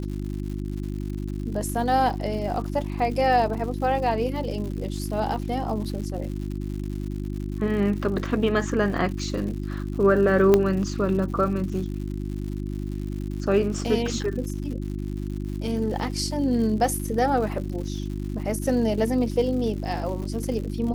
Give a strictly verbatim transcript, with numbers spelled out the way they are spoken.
بس انا آه، اكتر حاجة بحب اتفرج عليها الانجليش، سواء افلام او مسلسلات. مم. طب بتحبي مثلا اكشن ولا رومانس ولا كوميدي، ساينس آه، فيكشن؟ بصي، الاكشن بس ده ما بحبوش. بحس ان لازم الفيلم يبقى او المسلسل يبقى فيه